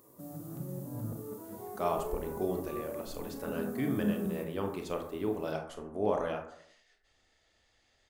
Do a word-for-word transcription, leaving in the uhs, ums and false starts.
Kaospodin kuuntelijoilla se olisi tänään kymmenennen jonkin sortin juhlajakson vuoro. Ja